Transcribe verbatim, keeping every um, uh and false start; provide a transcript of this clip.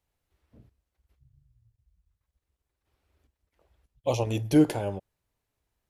Oh, j'en ai deux carrément.